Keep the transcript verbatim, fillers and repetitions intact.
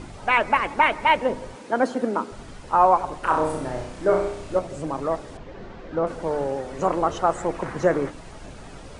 بعد بعد بعد بعد لا ماشي تما. ها واحد القابوس هنايا، لوح لوح الزمر، لوح لوح وجر لاشاس وكب جريد.